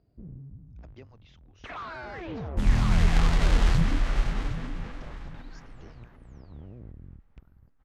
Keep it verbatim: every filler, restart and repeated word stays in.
Abbiamo discusso questi temi.